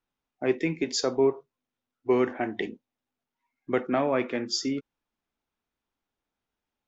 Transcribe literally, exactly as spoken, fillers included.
I think it's about bird hunting, but now I can see